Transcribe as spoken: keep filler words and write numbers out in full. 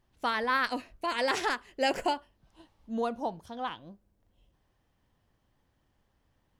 ฟาล่าฟาล่าแล้วก็ม้วนผมข้างหลัง